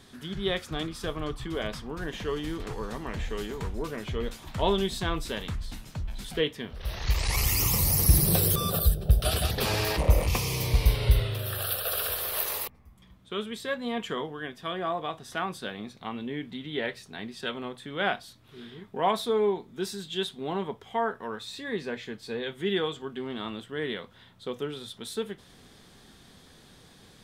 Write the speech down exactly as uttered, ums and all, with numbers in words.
D D X ninety-seven oh two S. We're going to show you, or I'm going to show you, or we're going to show you all the new sound settings. So stay tuned. So as we said in the intro, we're going to tell you all about the sound settings on the new D D X ninety-seven oh two S. Mm-hmm. We're also, this is just one of a part, or a series I should say, of videos we're doing on this radio. So if there's a specific